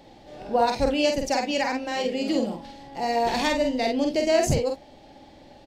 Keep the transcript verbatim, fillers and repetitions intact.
وحرية التعبير عما يريدونه. هذا المنتدى سيوفر